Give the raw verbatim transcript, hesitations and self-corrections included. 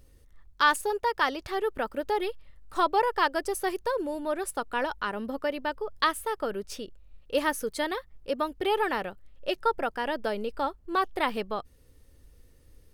ଆସନ୍ତାକାଲିଠାରୁ ପ୍ରକୃତରେ ଖବରକାଗଜ ସହିତ ମୁଁ ମୋର ସକାଳ ଆରମ୍ଭ କରିବାକୁ ଆଶା କରୁଛି। ଏହା ସୂଚନା ଏବଂ ପ୍ରେରଣାର ଏକ ପ୍ରକାର ଦୈନିକ ମାତ୍ରା ହେବ।